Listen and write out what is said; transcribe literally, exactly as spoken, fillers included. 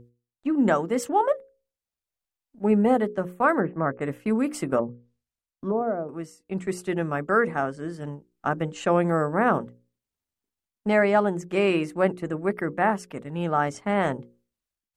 You know this woman?" "We met at the farmer's market a few weeks ago. Laura was interested in my birdhouses, and I've been showing her around." Mary Ellen's gaze went to the wicker basket in Eli's hand.